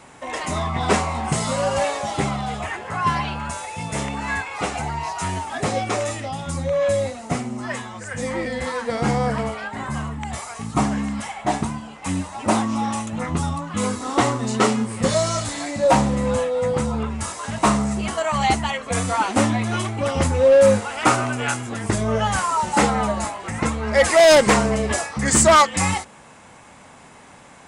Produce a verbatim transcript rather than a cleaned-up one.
Hey Glenn, you suck.